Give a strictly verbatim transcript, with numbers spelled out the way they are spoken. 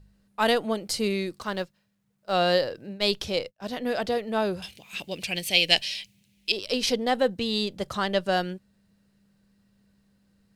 I don't want to kind of uh, make it, I don't know, I don't know what I'm trying to say, that it, it should never be the kind of, um,